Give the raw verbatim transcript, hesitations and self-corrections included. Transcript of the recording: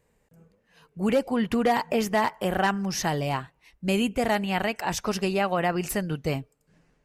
Gure kultura ez da erramuzalea, mediterranearrek askoz gehiago erabiltzen dute.